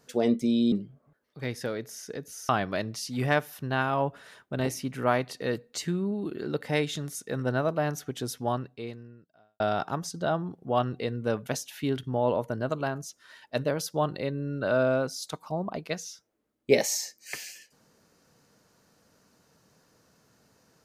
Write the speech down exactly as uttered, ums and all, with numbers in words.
twenty. Okay, so it's it's time, and you have now, when I see it right, uh, two locations in the Netherlands, which is one in uh, Amsterdam, one in the Westfield Mall of the Netherlands, and there's one in uh, Stockholm, I guess. Yes.